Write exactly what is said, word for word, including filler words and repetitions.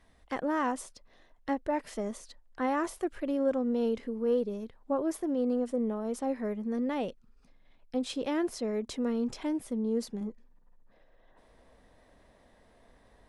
At last, at breakfast, I asked the pretty little maid who waited what was the meaning of the noise I heard in the night, and she answered to my intense amusement,